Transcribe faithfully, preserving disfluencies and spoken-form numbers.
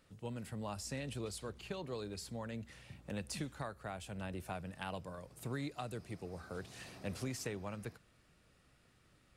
A woman from Los Angeles were killed early this morning in a two-car crash on ninety-five in Attleboro. Three other people were hurt, and police say one of the